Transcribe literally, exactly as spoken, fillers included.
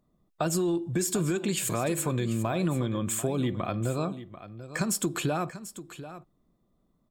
Also bist du wirklich frei von den Meinungen und Vorlieben anderer? Kannst du klar